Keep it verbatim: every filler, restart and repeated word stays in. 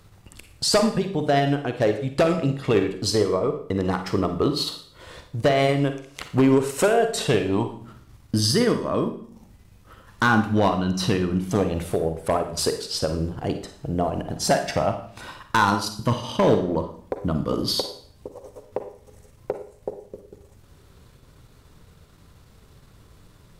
Some people then, okay, if you don't include zero in the natural numbers, then we refer to zero and one and two and three and four and five and six and seven and eight and nine, et cetera as the whole numbers.